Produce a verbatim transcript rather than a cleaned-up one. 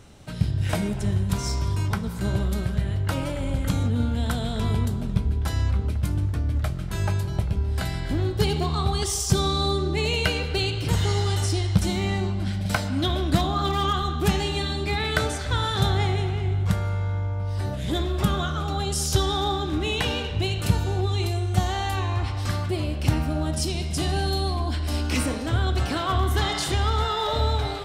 Who dance on the floor in around. People always told me, be careful what you do. Don't go around breathing young girls high. And mama always told me, be careful who you love. Be careful what you do. 'Cause the love becomes the truth.